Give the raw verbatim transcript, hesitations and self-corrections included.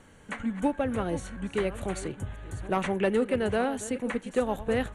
Le plus beau palmarès du kayak français. L'argent glané au Canada, ses compétiteurs hors pair